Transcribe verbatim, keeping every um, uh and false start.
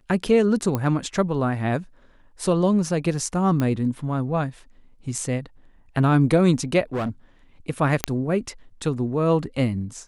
I care little how much trouble I have, so long as I get a Star Maiden for my wife," he said, "and I am going to get one, if I have to wait till the world ends."